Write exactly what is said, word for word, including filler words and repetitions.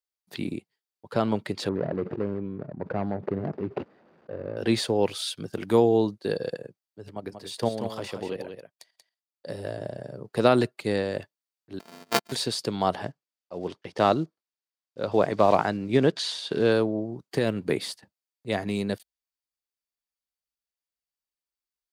في مكان ممكن تسوي عليه claim، مكان ممكن يعطيك آآ resource مثل gold مثل ما قُلت stone وخشب وغيره. آآ وكذلك الsystem مالها أو القتال هو عبارة عن units وturn based، يعني نفس